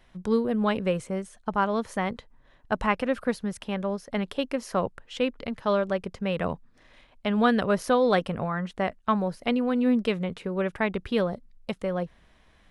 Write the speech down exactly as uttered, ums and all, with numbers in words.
blue and white vases, a bottle of scent, a packet of Christmas candles, and a cake of soap shaped and colored like a tomato, and one that was so like an orange that almost anyone you had given it to would have tried to peel it if they liked it.